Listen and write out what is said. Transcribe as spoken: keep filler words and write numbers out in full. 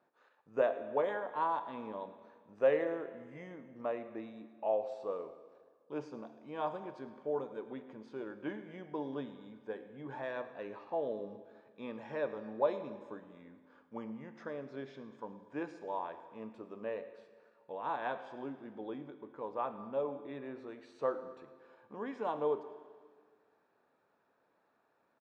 that where I am, there you may be also. Listen, you know, I think it's important that we consider, do you believe that you have a home in heaven waiting for you when you transition from this life into the next? Well, I absolutely believe it because I know it is a certainty. And the reason I know it's